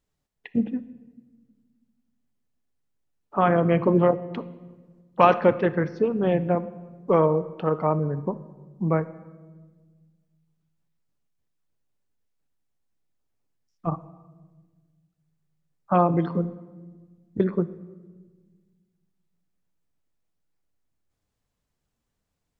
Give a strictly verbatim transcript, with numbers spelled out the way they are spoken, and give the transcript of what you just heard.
ठीक है। हाँ यार, मेरे को भी थोड़ा तो बात करते हैं फिर से, मैं ना अ, थोड़ा काम है मेरे को। बाय। हाँ। हाँ बिल्कुल। बिल्कुल।